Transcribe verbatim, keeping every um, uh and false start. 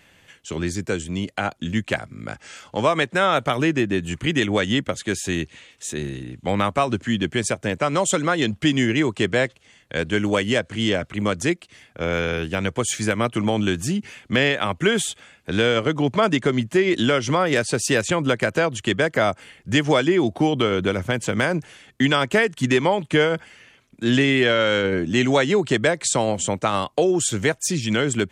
sur les États-Unis à l'U Q A M. On va maintenant parler des, des, du prix des loyers parce que c'est, c'est, on en parle depuis, depuis un certain temps. Non seulement il y a une pénurie au Québec euh, de loyers à prix, à prix modique, euh, il n'y en a pas suffisamment, tout le monde le dit, mais en plus, le regroupement des comités logements et associations de locataires du Québec a dévoilé au cours de, de la fin de semaine une enquête qui démontre que Les, euh, les loyers au Québec sont, sont en hausse vertigineuse. Le,